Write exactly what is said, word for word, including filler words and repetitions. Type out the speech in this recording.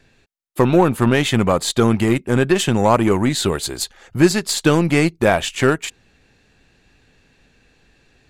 For more information about Stonegate and additional audio resources, visit stonegate dash church.